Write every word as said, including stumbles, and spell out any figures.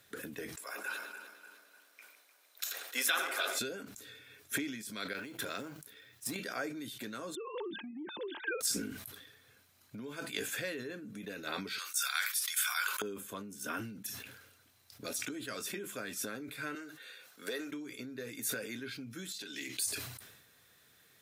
entdeckt Weihnachten. Die Sandkatze, Felis Margarita, sieht eigentlich genauso aus. Nur hat ihr Fell, wie der Name schon sagt, die Farbe von Sand. Was durchaus hilfreich sein kann, wenn du in der israelischen Wüste lebst.